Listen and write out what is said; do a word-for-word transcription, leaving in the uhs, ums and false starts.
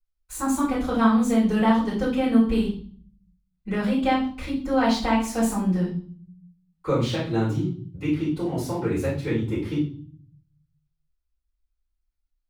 cinq cent quatre-vingt-onze dollars de token O P I. Le récap crypto hashtag soixante-deux. Comme chaque lundi, décryptons ensemble les actualités crypto.